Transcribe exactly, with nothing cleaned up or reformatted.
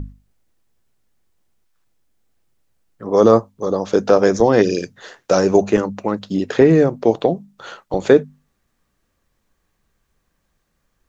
Voilà, voilà, en fait, tu as raison et tu as évoqué un point qui est très important. En fait,